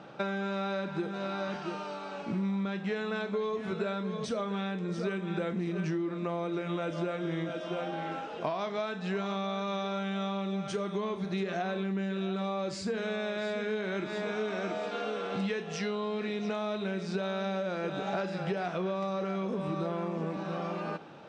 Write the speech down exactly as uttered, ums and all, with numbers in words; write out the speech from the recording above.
مگه نگفتم تا من زندم اینجور ناله نزنی؟ آقا جان تو گفتی علم ناصر یه جوری ناله زد از گهوار افتاد.